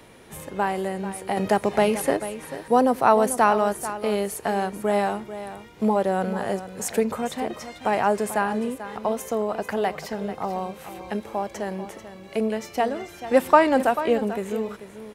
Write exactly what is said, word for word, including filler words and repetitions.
violins and double basses. One of our starlords is a rare modern uh, string quartet by Aldesani, also a collection of important English cellos. Wir freuen uns auf Ihren Besuch.